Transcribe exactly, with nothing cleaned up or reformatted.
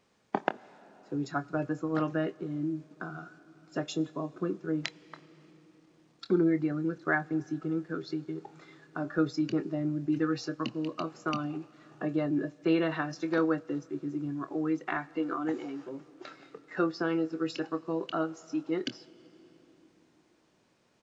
So we talked about this a little bit in uh, section twelve point three when we were dealing with graphing secant and cosecant. Uh, cosecant then would be the reciprocal of sine. Again, the theta has to go with this because, again, we're always acting on an angle. Cosine is the reciprocal of secant.